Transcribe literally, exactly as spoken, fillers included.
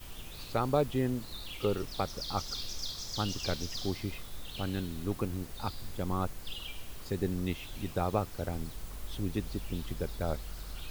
سامبھاجیَن کٔر پتہٕ اکھ بنٛد کرنٕچ کوٗشش، پننٮ۪ن لوٗکن ہٕنٛز اکھ جماعت سِدھین نِش یہِ داواہ کران سوٗزِتھ زِ تِم چھِ غدار۔